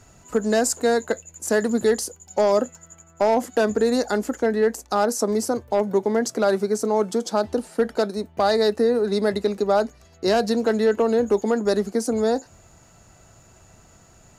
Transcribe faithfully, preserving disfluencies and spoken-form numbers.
fitness certificates और of temporary unfit candidates are submission of documents clarification. और जो छात्र फिट कर पाए गए थे री मेडिकल के बाद, या जिन कैंडिडेटों ने डॉक्यूमेंट वेरिफिकेशन में